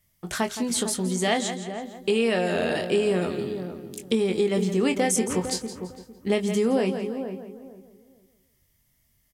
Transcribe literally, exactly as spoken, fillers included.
tracking sur son visage et, euh, et, euh, et, et la vidéo était assez courte. La vidéo a été...